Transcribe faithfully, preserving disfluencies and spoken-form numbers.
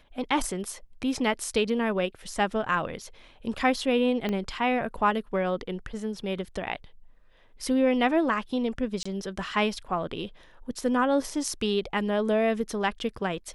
In essence, these nets stayed in our wake for several hours, incarcerating an entire aquatic world in prisons made of thread. So we were never lacking in provisions of the highest quality, which the Nautilus's speed and the allure of its electric lights